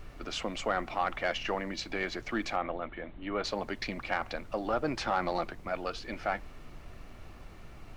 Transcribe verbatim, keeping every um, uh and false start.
For the Swim Swam podcast, joining me today is a three-time Olympian, U S Olympic team captain, eleven-time Olympic medalist, in fact,